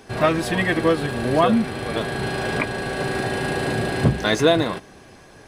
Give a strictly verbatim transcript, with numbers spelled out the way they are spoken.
다시 스윙에 들어가서 원. 나이스 라네요.